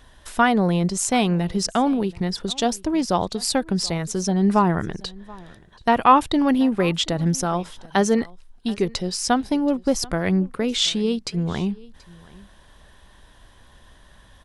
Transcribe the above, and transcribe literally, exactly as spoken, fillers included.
finally into saying that his own weakness was just the result of circumstances and environment. That often when he raged at himself, as an egotist, something would whisper ingratiatingly,